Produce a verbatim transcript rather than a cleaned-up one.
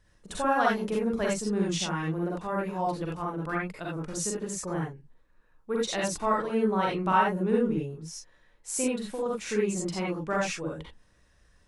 The twilight had given place to moonshine when the party halted upon the brink of a precipitous glen, which, as partly enlightened by the moonbeams, seemed full of trees and tangled brushwood.